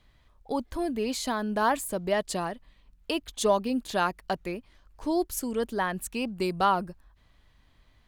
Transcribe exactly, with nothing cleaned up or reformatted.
ਉੱਥੋਂ ਦੇ ਸ਼ਾਨਦਾਰ ਸੱਭਿਆਚਾਰ, ਇੱਕ ਜੌਗਿੰਗ ਟ੍ਰੈਕ ਅਤੇ ਖੂਬਸੂਰਤ ਲੈਂਡਸਕੇਪ ਦੇ ਬਾਗ